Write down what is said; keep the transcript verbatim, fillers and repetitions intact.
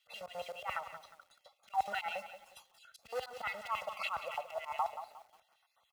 พิมพ์เลยหรือยังรู้ไหมเรื่องนั้นกลายเป็นข่าวใหญ่ไปแล้ว